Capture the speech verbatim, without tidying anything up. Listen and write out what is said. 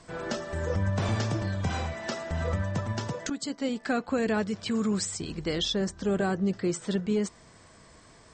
Čućete i kako je raditi u Rusiji, gde je šestoro radnika iz Srbije